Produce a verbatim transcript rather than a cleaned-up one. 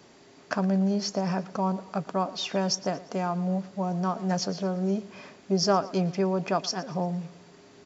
Companies that have gone abroad stress that their move will not necessarily result in fewer jobs at home